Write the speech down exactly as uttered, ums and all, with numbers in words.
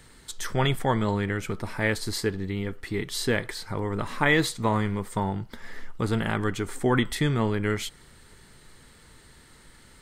twenty-four milliliters with the highest acidity of pH six. However, the highest volume of foam was an average of forty-two milliliters.